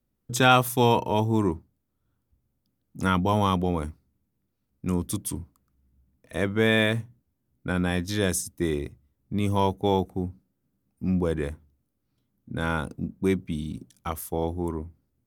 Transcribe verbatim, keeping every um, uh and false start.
Ụbọchị afọ ọhụrụ na-agbanwe agbanwe n'ụtụtụ ebe na Naịjirịa site n'ihe ọkụ ọkụ mgbede na mkpebi afọ ọhụrụ.